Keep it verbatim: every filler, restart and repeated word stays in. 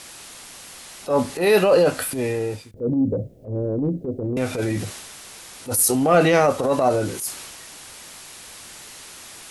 طب ايه رأيك في في فريدة؟ انا نفسي اسميها فريدة، بس امها ليها اعتراض على الاسم.